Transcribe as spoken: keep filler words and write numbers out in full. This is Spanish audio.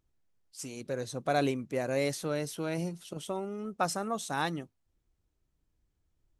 Sí, pero eso para limpiar eso, eso es, eso son, pasan los años.